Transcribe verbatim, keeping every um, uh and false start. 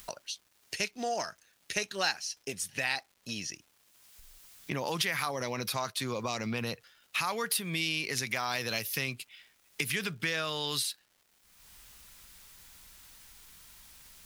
dollars. Pick more, pick less. It's that easy. You know, O J Howard, I want to talk to about a minute. Howard, to me, is a guy that I think if you're the Bills,